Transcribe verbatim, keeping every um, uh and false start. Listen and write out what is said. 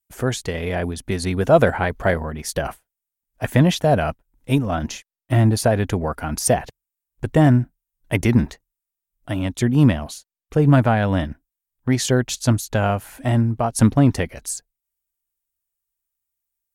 First day, I was busy with other high-priority stuff. I finished that up, ate lunch, and decided to work on set. But then, I didn't. I answered emails, played my violin, researched some stuff, and bought some plane tickets.